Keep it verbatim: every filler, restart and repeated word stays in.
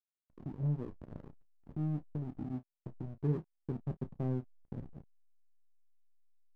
We always have two babies have been built from epic